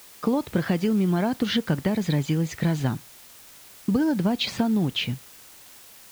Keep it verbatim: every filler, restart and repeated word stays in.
Клод проходил мимо ратуши, когда разразилась гроза. Было два часа ночи.